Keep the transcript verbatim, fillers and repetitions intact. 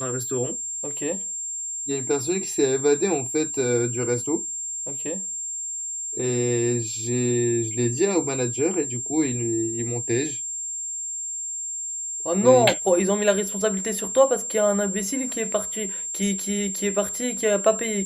un restaurant. Ok, Il y a une personne qui s'est évadée en fait euh, du resto. ok. Et j'ai, je l'ai dit au manager et du coup, ils, ils m'ont tège. Oh non, Oui. pro- ils ont mis la responsabilité sur toi parce qu'il y a un imbécile qui est parti, qui, qui, qui est parti et qui a pas payé.